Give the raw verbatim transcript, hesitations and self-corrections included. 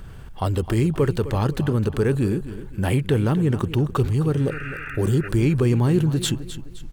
அந்த பேய் படத்தை பார்த்துட்டு வந்த பிறகு நைட்டெல்லாம் எனக்கு தூக்கமே வரல. ஒரே பேய் பயமா இருந்துச்சு.